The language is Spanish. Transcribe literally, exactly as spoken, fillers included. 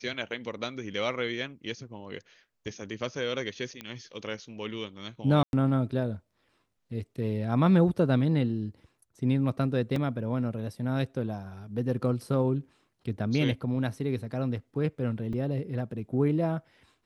re importantes y le va re bien, y eso es como que te satisface de ver que Jesse no es otra vez un boludo, ¿entendés? Como No, que, no, no, claro. Este, además me gusta también el, sin irnos tanto de tema, pero bueno, relacionado a esto, la Better Call Saul, que también es sí, como una serie que sacaron después, pero en realidad es es la precuela